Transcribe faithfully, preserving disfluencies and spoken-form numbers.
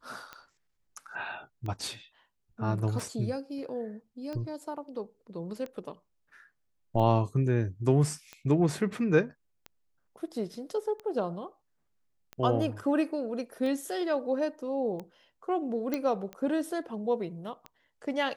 맞지. 아, 음, 너무, 같이 슬- 이야기, 어, 이야기할 사람도 없고 너무 슬프다. 와, 근데 너무, 슬- 너무 슬픈데? 그치, 진짜 슬프지 않아? 아니, 어, 그리고 우리 글 쓰려고 해도, 그럼 뭐 우리가 뭐 글을 쓸 방법이 있나? 그냥